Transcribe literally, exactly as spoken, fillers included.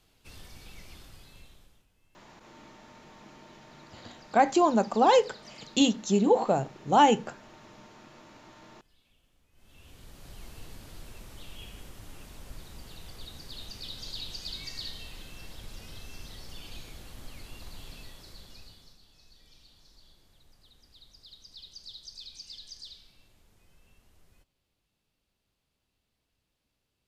Котенок лайк и Кирюха лайк.